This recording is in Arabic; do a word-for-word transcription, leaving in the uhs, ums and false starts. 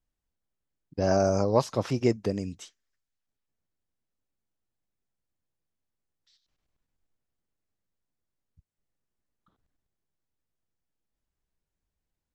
ده واثقة فيه جدا انت.